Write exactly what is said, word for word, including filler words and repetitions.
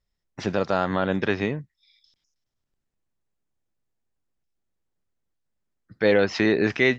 Se trataban mal entre sí, pero sí, es que